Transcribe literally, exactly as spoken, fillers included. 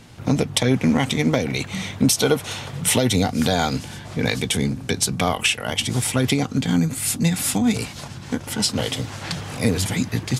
and that Toad and Ratty and Moley, instead of floating up and down, you know, between bits of Berkshire, actually were floating up and down in, near Foy. Fascinating. It was very, it,